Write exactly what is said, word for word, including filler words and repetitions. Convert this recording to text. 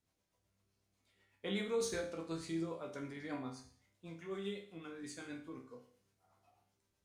El libro se ha traducido a treinta idiomas, incluye una edición en turco.